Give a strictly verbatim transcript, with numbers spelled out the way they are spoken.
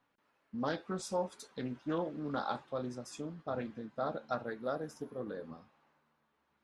Microsoft emitió una actualización para intentar arreglar este problema.